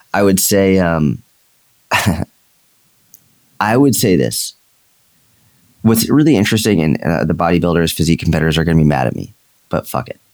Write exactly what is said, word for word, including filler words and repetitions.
I would say, um, I would say this. What's really interesting, and uh, the bodybuilders, physique competitors are going to be mad at me, but fuck it.